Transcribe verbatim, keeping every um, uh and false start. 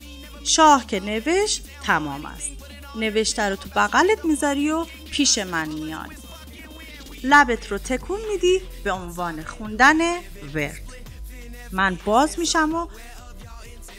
شاه که نوشت تمام است. نوشته رو تو بغلت میذاری و پیش من میانی. لبت رو تکون میدی به عنوان خوندن ورد. من باز میشم و